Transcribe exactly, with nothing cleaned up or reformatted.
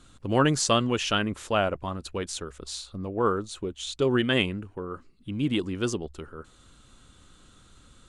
The morning sun was shining flat upon its white surface, and the words, which still remained, were immediately visible to her.